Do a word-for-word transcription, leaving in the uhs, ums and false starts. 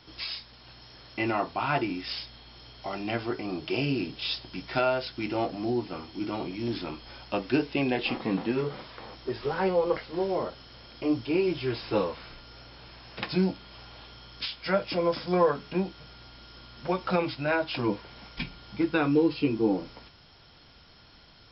in our bodies are never engaged because we don't move them, we don't use them. A good thing that you can do is lie on the floor, engage yourself, do stretch on the floor, do what comes natural, get that motion going.